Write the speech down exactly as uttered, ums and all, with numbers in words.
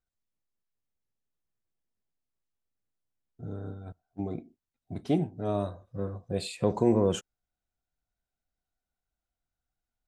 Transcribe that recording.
آه، أمال بكين اه اه ماشي، هونج كونج مشهور.